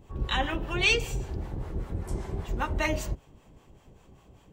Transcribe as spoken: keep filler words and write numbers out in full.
Allô, police? Je m'appelle...